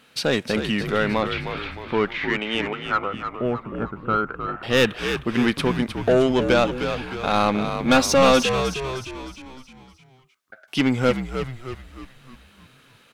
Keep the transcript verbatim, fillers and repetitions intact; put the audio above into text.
Say thank you very much for tuning in. We have an awesome episode ahead. We're going to be talking all about um, massage, giving her